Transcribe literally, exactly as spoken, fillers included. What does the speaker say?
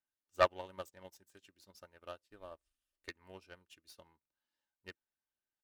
zavolali ma z nemocnice, či by som sa nevrátil a keď môžem, či by som